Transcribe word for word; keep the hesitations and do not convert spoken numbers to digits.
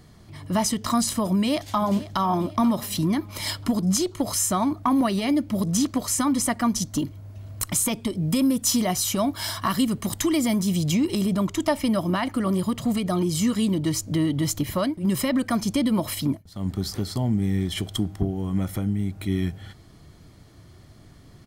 va se transformer en, en, en morphine pour dix pour cent, en moyenne pour dix pour cent de sa quantité. Cette déméthylation arrive pour tous les individus et il est donc tout à fait normal que l'on ait retrouvé dans les urines de, de, de Stéphane une faible quantité de morphine. C'est un peu stressant, mais surtout pour ma famille qui est